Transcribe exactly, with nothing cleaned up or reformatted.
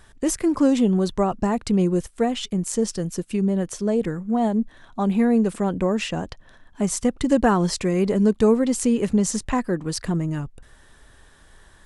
This conclusion was brought back to me with fresh insistence a few minutes later when, on hearing the front door shut, I stepped to the balustrade and looked over to see if Missus Packard was coming up.